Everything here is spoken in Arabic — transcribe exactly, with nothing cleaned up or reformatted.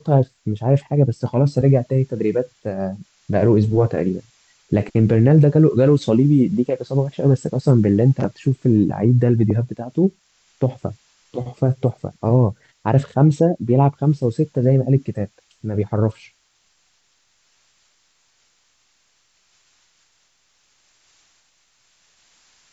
مش عارف حاجه، بس خلاص رجع تاني تدريبات، آه، بقاله اسبوع تقريبا. لكن برنال ده جاله جاله صليبي، دي كانت اصابه وحشه قوي. بس قسما بالله انت بتشوف اللعيب ده الفيديوهات بتاعته تحفه، تحفه تحفه. اه، عارف خمسه بيلعب خمسه وسته زي ما قال الكتاب، ما بيحرفش.